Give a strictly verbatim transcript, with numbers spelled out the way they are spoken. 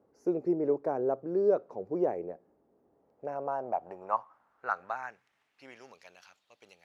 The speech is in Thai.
ซึ่งพี่ไม่รู้การรับเลือกของผู้ใหญ่เนี่ยหน้าม่านแบบหนึ่งเนาะหลังบ้านพี่ไม่รู้เหมือนกันนะครับว่าเป็นยังไง